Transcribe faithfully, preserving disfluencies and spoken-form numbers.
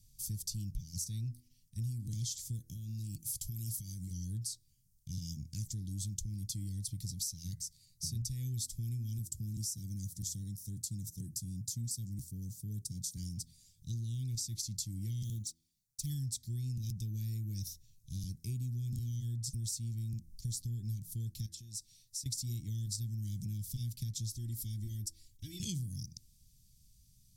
fifteen passing, and he rushed for only twenty-five yards um, after losing twenty-two yards because of sacks. Centeio was twenty-one of twenty-seven after starting thirteen of thirteen, two seventy-four, four touchdowns, a long of sixty-two yards. Terrence Green led the way with uh, eighty-one yards receiving. Chris Thornton had four catches, sixty-eight yards. Devin Ravenel, five catches, thirty-five yards. I mean, overall,